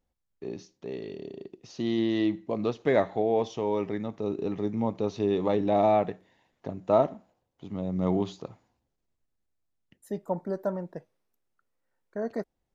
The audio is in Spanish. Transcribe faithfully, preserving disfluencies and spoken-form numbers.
Este, sí, cuando es pegajoso, el ritmo te, el ritmo te hace bailar, cantar, pues me, me gusta. Sí, completamente. Creo que